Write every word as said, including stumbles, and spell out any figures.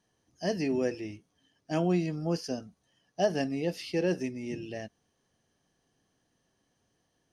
Ad iwali, am wi yemmuten, ad n-yaf kra din yellan.